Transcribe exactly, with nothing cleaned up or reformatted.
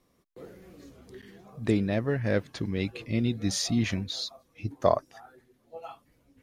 They never have to make any decisions, he thought.